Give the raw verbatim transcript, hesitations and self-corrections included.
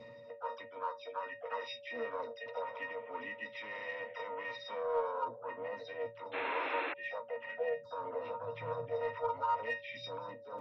partide naționale parasicere, partide politice trebuie să urmeze drumul de șapte ani, să angajăm acela de reformare și să nu uităm